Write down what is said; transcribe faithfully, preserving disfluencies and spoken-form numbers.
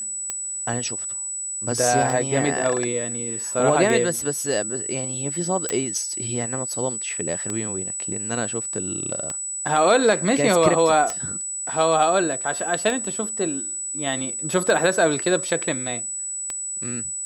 انا شفته بس ده يعني. جامد قوي يعني، هو الصراحة جامد بس جامد. بس بس يعني هي في صد هي انا ما اتصدمتش في الاخر بيني وبينك، لان انا شفت ال هقول لك كان ماشي. هو سكريبتد. هو هو هقول لك عشان عشان انت شفت ال... يعني انت شفت الاحداث قبل كده بشكل ما. امم